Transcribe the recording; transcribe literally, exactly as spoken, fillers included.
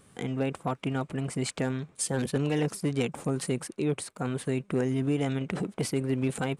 Android fourteen operating system, Samsung Galaxy Z Fold six. It comes with twelve G B RAM and two fifty-six G B five